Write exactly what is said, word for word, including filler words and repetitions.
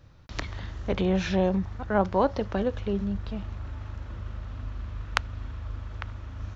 режим работы поликлиники